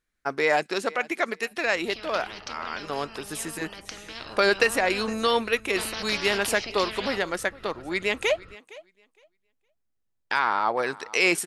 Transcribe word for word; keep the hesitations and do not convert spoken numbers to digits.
A ver, entonces prácticamente te la dije toda. Ah, no, entonces sí se... Pues yo te decía, hay un nombre que es William, es actor. ¿Cómo se llama ese actor? ¿William qué? Ah, bueno, ese